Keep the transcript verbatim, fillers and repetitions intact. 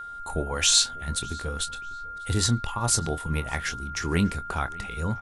"Course," answered the ghost. "It is impossible for me to actually drink a cocktail.